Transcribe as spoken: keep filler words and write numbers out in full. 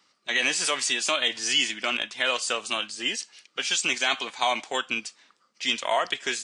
Again, this is obviously, it's not a disease. We don't tell ourselves it's not a disease, but it's just an example of how important genes are, because